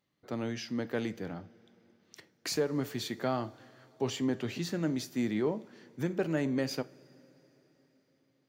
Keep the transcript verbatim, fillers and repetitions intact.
κατανοήσουμε καλύτερα. Ξέρουμε φυσικά πως η μετοχή σε ένα μυστήριο δεν περνάει μέσα